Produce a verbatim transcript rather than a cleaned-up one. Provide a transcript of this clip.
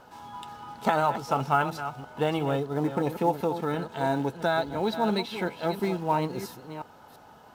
Can't help it sometimes. But anyway, we're going to be putting a fuel filter in, and with that, you always want to make sure every line is